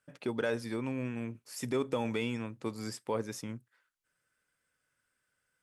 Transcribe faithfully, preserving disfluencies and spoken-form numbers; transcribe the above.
Porque o Brasil não, não se deu tão bem em todos os esportes assim.